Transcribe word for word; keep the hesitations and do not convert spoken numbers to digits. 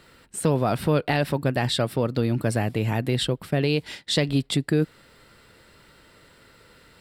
Szóval for, elfogadással forduljunk az á dé há dé-sok felé, segítsük ők.